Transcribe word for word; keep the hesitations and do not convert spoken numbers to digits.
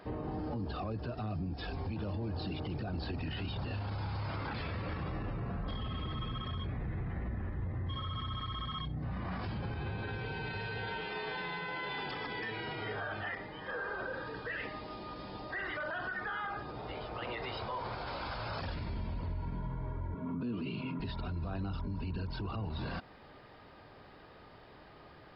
Und heute Abend wiederholt sich die ganze Geschichte. Billy ist an Weihnachten wieder zu Hause.